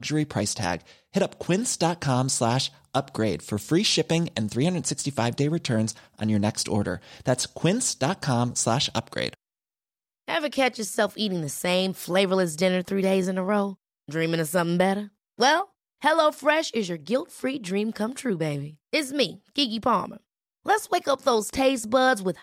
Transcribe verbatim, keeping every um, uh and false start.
luxury price tag. Hit up quince.com slash upgrade for free shipping and three sixty-five day returns on your next order. That's quince.com slash upgrade. Ever catch yourself eating the same flavorless dinner three days in a row? Dreaming of something better? Well, HelloFresh is your guilt-free dream come true, baby. It's me, Keke Palmer. Let's wake up those taste buds with